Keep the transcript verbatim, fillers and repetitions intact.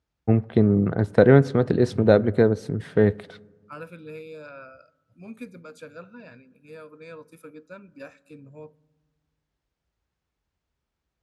ممكن أنا تقريبًا سمعت الاسم ده قبل كده بس مش فاكر. عارف اللي هي ممكن تبقى تشغّلها، يعني هي أغنية لطيفة جدًا، بيحكي إن هو